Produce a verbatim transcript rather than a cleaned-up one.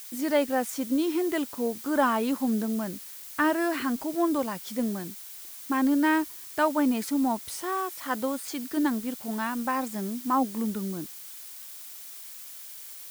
जिरायग्रा सीटनि हेन्डेलखौ गोरायै हमदोंमोन आरो हांखौ बन्द लाखिदोंमोन, मानोना दावबायनाय समाव फिसा साद' सीट गोनां बिरखंआ बारजों मावग्लुंदोंमोन।